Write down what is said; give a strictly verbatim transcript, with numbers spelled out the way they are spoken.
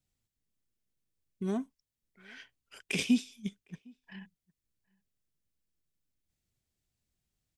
¿No? Ok.